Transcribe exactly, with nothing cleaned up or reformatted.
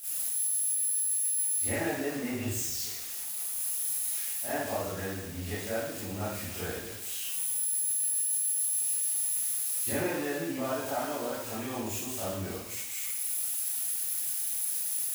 Genelde nefis. En fazla diyecekler ki bunlar kültüreldir. Cemevlerini ibadethane olarak tanıyor musunuz, tanımıyor musunuz?